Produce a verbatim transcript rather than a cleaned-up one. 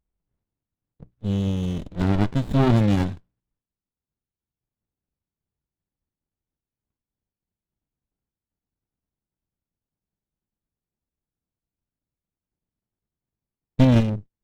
Y la verdad que estuvo genial. Sí,